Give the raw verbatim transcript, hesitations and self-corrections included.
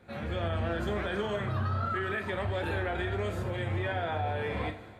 Es un, es un privilegio, ¿no? Poder celebrar títulos hoy en día y